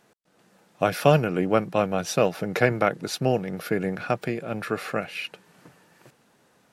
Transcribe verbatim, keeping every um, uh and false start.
I finally went by myself and came back this morning feeling happy and refreshed.